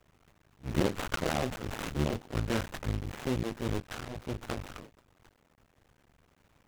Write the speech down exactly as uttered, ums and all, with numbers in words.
This cloud of smoke was acting before you get a powerful telescope.